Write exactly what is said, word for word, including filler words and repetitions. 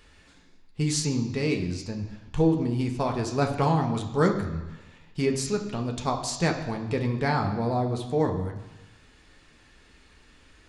He seemed dazed and told me he thought his left arm was broken. He had slipped on the top step when getting down while I was forward.